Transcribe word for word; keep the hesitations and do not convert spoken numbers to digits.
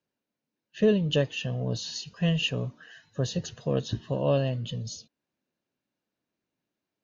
Fuel injection was sequential for six ports for all engines.